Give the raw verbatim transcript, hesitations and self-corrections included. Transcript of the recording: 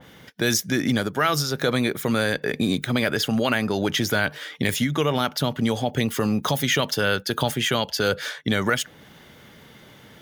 There's the, you know, the browsers are coming from a coming at this from one angle, which is that, you know, if you've got a laptop and you're hopping from coffee shop to, to coffee shop to, you know, restaurant